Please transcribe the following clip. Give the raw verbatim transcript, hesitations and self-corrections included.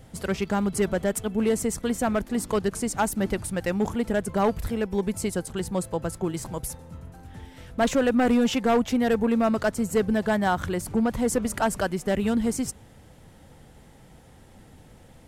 Ministroshi გამოძიება დაწყებულია სისხლის სამართლის კოდექსის one sixty-six მუხლით, რაც გაუფრთხილებლობით სიცოცხლის მოსპობას გულისხმობს. Მაშველებმა რიონში გაუჩინარებული მამაკაცის ძებნა განაახლეს. გუმათ ჰესების კასკადის და რიონ ჰესის